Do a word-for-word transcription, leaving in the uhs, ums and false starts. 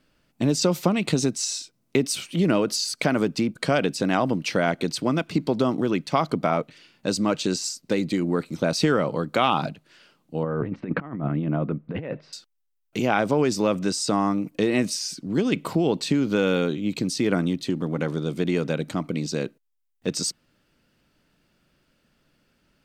And it's so funny because it's, it's, you know, it's kind of a deep cut. It's an album track. It's one that people don't really talk about as much as they do Working Class Hero or God or Instant Karma, you know, the, the hits. Yeah, I've always loved this song. And it's really cool, too. The you can see it on YouTube or whatever, the video that accompanies it. It's a